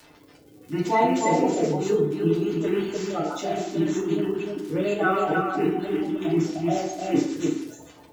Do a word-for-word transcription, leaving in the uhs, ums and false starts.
The time says you need three structures including radar, equipment, and S S.